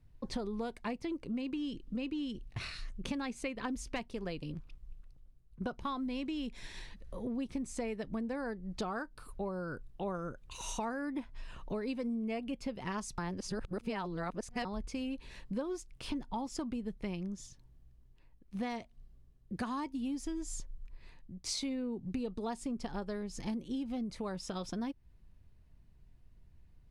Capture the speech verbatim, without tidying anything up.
to look, I think maybe, maybe, can I say that I'm speculating? But Paul, maybe we can say that when there are dark or or hard or even negative aspects of reality, those can also be the things that God uses to be a blessing to others and even to ourselves. And I